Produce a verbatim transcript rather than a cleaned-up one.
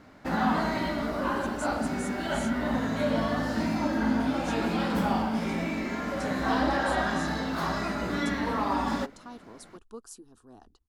Titles what books you have read.